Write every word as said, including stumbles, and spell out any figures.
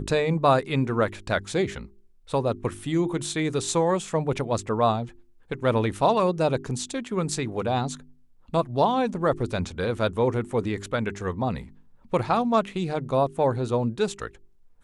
obtained by indirect taxation, so that but few could see the source from which it was derived, it readily followed that a constituency would ask, not why the representative had voted for the expenditure of money, but how much he had got for his own district,